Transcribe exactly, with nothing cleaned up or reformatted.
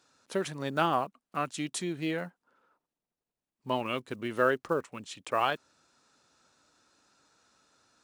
Certainly not. Aren't you two here? Mona could be very pert when she tried.